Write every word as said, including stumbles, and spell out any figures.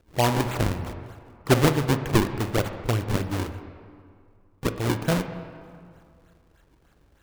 On the train, the Elizabeth Twist of West Point, Nigeria. With the lieutenant